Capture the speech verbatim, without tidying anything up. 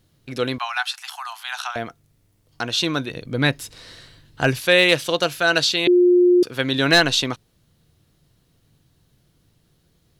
גדולים בעולם שתליחו להוביל אחריהם. אנשים, באמת, אלפי, עשרות אלפי אנשים ומיליוני אנשים